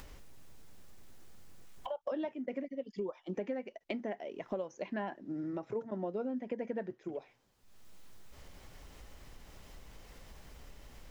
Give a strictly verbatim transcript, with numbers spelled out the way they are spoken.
أنا باقول لك أنت كده، كده بتروح، أنت كده ك أنت خلاص إحنا مفروغ من الموضوع ده، أنت كده، كده بتروح.